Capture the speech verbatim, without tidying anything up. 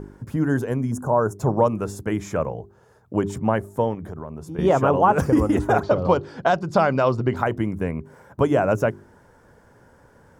computers in these cars to run the space shuttle, which my phone could run the space yeah, shuttle. Yeah, my watch could run the space yeah, shuttle. But at the time, that was the big hyping thing. But yeah, that's like